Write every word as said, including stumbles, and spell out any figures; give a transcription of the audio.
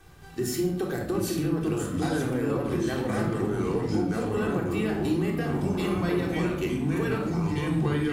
de ciento catorce kilómetros alrededor del lago Ranco, un punto de partida y meta en Bahía Hualqui. Fueron